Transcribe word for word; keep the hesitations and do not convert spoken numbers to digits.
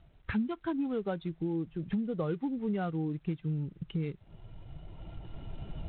강력한 힘을 가지고 좀, 좀 더 넓은 분야로 이렇게 좀, 이렇게